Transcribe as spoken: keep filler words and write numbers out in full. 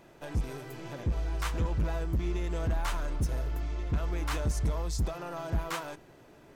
No plan B, they know the anthem. And we just gon' stun on all that man.